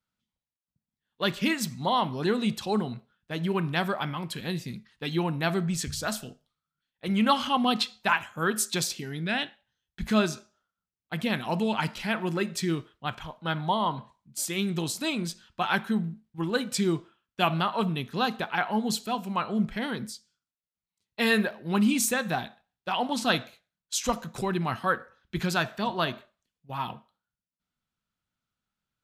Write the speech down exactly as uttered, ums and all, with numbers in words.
Like, his mom literally told him that you will never amount to anything, that you will never be successful. And you know how much that hurts just hearing that? Because, again, although I can't relate to my, my mom saying those things, but I could relate to the amount of neglect that I almost felt from my own parents. And when he said that, that almost like struck a chord in my heart, because I felt like, wow,